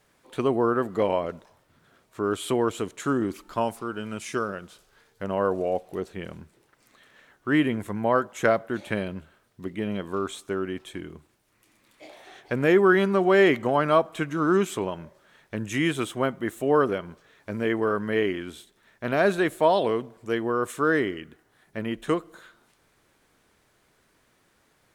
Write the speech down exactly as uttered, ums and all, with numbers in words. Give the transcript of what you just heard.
to the Word of God for a source of truth, comfort, and assurance in our walk with Him. Reading from Mark chapter ten, beginning at verse thirty-two. And they were in the way going up to Jerusalem, and Jesus went before them, and they were amazed. And as they followed, they were afraid. And he took